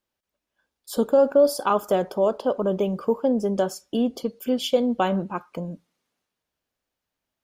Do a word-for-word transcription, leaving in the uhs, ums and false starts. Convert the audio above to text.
Zuckerguss auf der Torte oder den Kuchen sind das i-Tüpfelchen beim Backen.